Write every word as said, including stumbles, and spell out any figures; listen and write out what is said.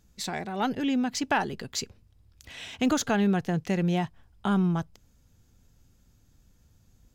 sairaalan ylimmäksi päälliköksi. En koskaan ymmärtänyt termiä ammat